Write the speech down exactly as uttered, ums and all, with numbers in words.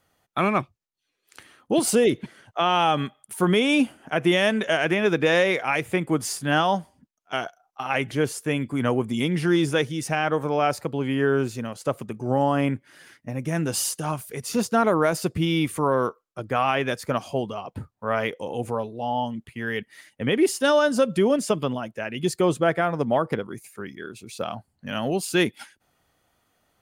I don't know. We'll see. Um, for me, at the end, at the end of the day, I think with Snell, uh, I just think, you know, with the injuries that he's had over the last couple of years, you know, stuff with the groin, and again, the stuff, it's just not a recipe for a guy that's going to hold up, right, over a long period. And maybe Snell ends up doing something like that. He just goes back out of the market every three years or so. You know, we'll see.